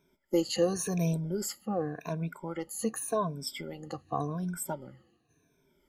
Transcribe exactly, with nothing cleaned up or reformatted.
They chose the name Lucifer and recorded six songs during the following summer.